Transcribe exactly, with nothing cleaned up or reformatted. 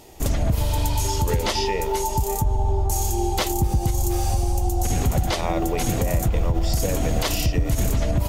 Real shit. I died way back in oh seven and shit.